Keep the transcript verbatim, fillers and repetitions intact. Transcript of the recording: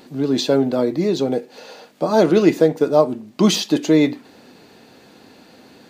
really sound ideas on it. But I really think that that would boost the trade